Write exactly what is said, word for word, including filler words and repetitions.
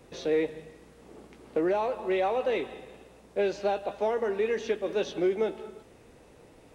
Say, the real reality is that the former leadership of this movement